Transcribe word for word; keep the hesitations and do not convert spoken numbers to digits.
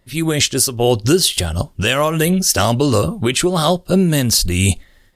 If you wish to support this channel, there are links down below which will help immensely.